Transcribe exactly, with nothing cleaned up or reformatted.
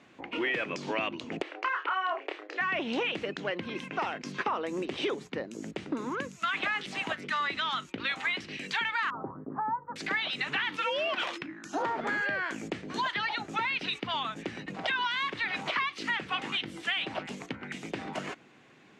We have a problem. Uh-oh! I hate it when he starts calling me Houston. Hmm? I can't see what's going on. Blueprint, turn around. On the screen, that's an order! What are you waiting for? Go after him! Catch him, for Pete's sake!